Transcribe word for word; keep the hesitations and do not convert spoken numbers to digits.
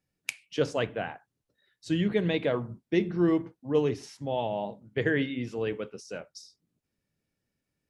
just like that. So you can make a big group really small very easily with the Sims.